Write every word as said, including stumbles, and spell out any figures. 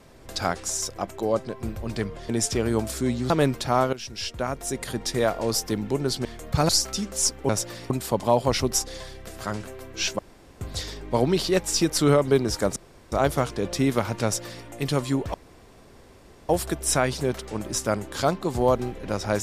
Bundestagsabgeordneten und dem Ministerium für parlamentarischen Staatssekretär aus dem Bundesministerium Justiz und Verbraucherschutz Frank Schwab. Warum ich jetzt hier zu hören bin, ist ganz einfach. Der Tewe hat das Interview aufgezeichnet und ist dann krank geworden. Das heißt,